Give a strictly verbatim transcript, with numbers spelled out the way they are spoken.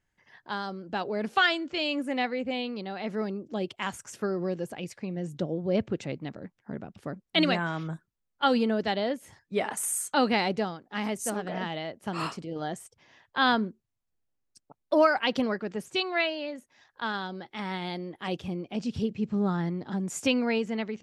um, about where to find things and everything. You know, everyone like asks for where this ice cream is, Dole Whip, which I'd never heard about before. Anyway. Yum. Oh, you know what that is? Yes. Okay, I don't. I still so haven't good. had it. It's on my to-do list. Um, or I can work with the stingrays, um, and I can educate people on on stingrays and everything.